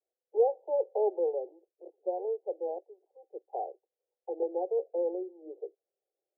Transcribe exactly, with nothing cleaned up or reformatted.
Russell Oberlin was Danny's American counterpart and another early music